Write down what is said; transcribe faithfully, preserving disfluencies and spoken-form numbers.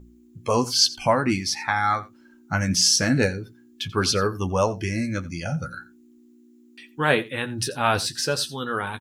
both parties have an incentive to preserve the well-being of the other. Right. And uh, successful interaction